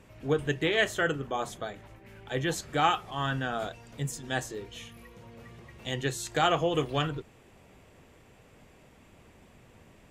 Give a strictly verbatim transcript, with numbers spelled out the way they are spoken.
What the day I started the boss fight, I just got on uh, instant message and just got a hold of one of the